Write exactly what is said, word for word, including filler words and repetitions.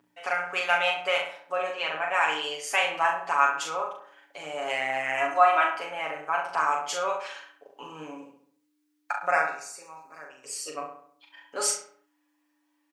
tranquillamente, voglio dire, magari sei in vantaggio, eh, vuoi mantenere il vantaggio, mm, bravissimo, bravissimo. Lo s-